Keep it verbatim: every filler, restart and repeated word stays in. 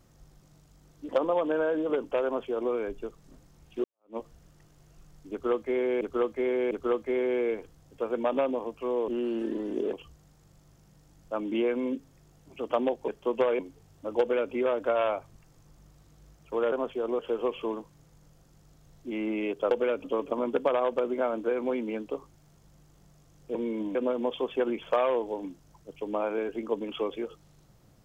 Y es una manera de violentar demasiado los derechos ciudadanos. Yo creo que, yo creo que, yo creo que esta semana nosotros y también nosotros estamos puestos todavía en una cooperativa acá sobre demasiado los Cerros Sur. Y está totalmente parado prácticamente del movimiento. En, nos hemos socializado con nuestros más de cinco mil socios